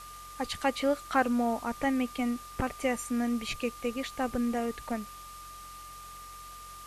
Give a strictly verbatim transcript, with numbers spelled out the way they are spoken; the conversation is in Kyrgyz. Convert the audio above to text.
Ачкачылык кармоо Ата Мекен партиясынын Бишкектеги штабында өткөн.